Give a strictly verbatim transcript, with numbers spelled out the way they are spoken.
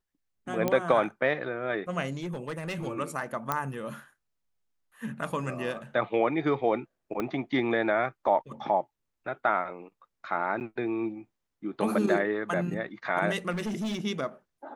ใช่เหมือนแต่เพราะว่าก่อนเป๊ะเลยสมัยนี้ผมก็ยังได้โหอืมนรถทรายกลับบ้านอยู่ถ้าคนเหรอมันเยอะแต่โหนนี่คือโหนโหนจริงๆเลยนะเกาะขอบหน้าต่างขาหนึ่งอยู่ตรงบันไดก็คือมันแบบเนี้ยอีกขา มันไม่มันไม่ใช่ที่ที่แบบ